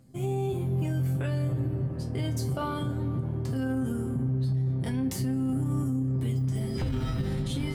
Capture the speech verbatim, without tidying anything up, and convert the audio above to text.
Your friends, it's fun to lose and to